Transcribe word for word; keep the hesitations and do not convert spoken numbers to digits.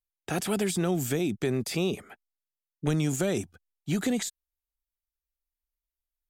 That's why there's no vape in Team. When you vape, you can ex-